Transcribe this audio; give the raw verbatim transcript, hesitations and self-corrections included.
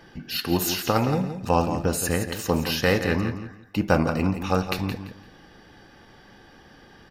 Die Stoßstange war übersät von Schäden, die beim Einparken